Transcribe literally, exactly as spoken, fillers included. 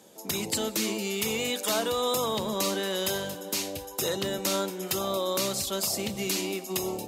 بی تو بی قراره، دل من راست رسیدی بود،